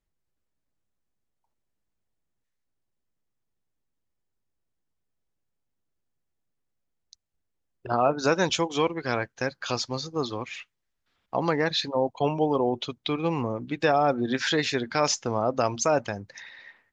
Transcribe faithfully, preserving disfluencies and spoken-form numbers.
Ya abi zaten çok zor bir karakter. Kasması da zor. Ama gerçekten o komboları oturtturdun mu? Bir de abi refresher'ı kastım adam zaten.